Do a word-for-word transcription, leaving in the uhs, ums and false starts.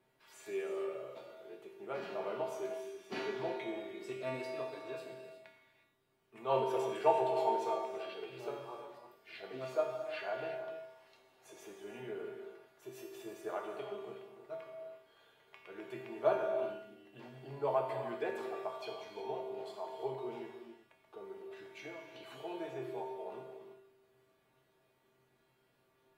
C'est euh, la Technival, normalement, c'est l'événement qui... C'est un esprit d'organisation. Non, mais ça, c'est des gens qui ont transformé ça. Moi, j'ai jamais dit ça. J'ai jamais dit ça. Jamais. C'est devenu... Euh, c'est Radio Techno, quoi. Le Technival, il, il, il n'aura plus lieu d'être à partir du moment où on sera reconnu comme une culture qui feront des efforts pour nous